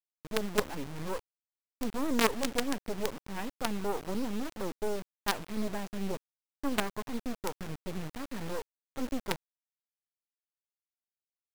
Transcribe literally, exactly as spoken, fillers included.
viên điện ảnh Hà Nội. Thành phố Hà Nội lên kế hoạch thực hiện thoái toàn bộ vốn nhà nước đầu tư tại hai mươi ba doanh nghiệp, trong đó có công ty cổ phần truyền hình cáp Hà Nội, công ty cổ